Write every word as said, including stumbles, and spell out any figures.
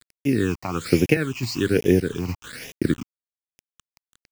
ir Tadas Kazakevičius ir ir ir ir